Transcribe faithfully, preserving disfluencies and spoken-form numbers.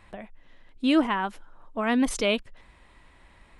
You have, or a mistake,